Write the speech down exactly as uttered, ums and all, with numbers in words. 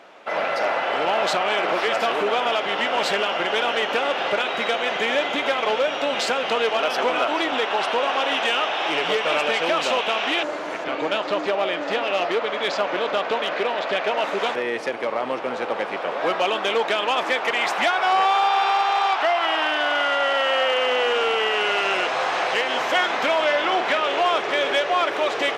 Vamos a ver, porque esta jugada la vivimos en la primera mitad, prácticamente idéntica. Roberto, un salto de Balasco a Durin, le costó la amarilla y, le costó y en este caso también. El taconazo hacia Valenciaga, vio venir esa pelota a Toni Kroos, que acaba jugando. De Sergio Ramos con ese toquecito. Buen balón de Lucas Vázquez, Cristiano. ¡Gol! El centro de Lucas Vázquez, de Marcos, que